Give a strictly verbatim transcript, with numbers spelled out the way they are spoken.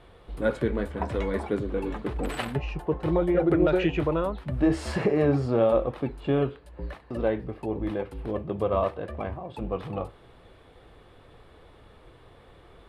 That's where my friends are vice president was before. This is uh, a picture right before we left for the Bharat at my house in Barcelona.